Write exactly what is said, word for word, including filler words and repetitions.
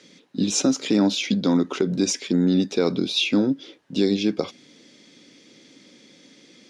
Il s'inscrit ensuite dans le club d'escrime militaire de Sion dirigé par